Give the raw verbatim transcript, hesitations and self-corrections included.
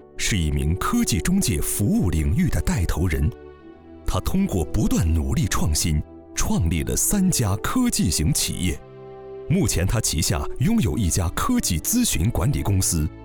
是一名科技中介服务领域的带头人。他通过不断努力创新，创立了三家科技型企业。目前他旗下拥有一家科技咨询管理公司，